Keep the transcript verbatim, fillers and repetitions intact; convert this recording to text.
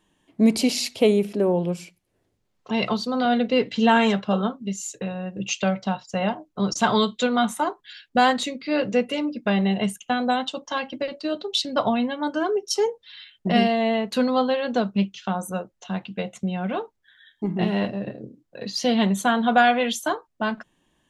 Müthiş keyifli olur. Ay, o zaman öyle bir plan yapalım biz e, üç dört haftaya. O- Sen unutturmazsan. Ben çünkü dediğim gibi hani eskiden daha çok takip ediyordum. Şimdi oynamadığım için Hı hı, e, turnuvaları da pek fazla takip etmiyorum. hı hı. E, şey hani sen haber verirsen ben